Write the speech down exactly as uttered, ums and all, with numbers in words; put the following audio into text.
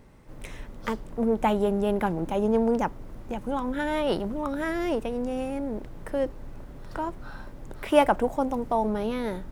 อ่ะมึงใจเย็นๆก่อนมึงใจเย็นๆมึงอย่าอย่าเพิ่งร้องไห้อย่าเพิ่งร้องไห้ใจเย็นๆคือก็เคลียร์กับทุกคนตรงๆไหมอ่ะ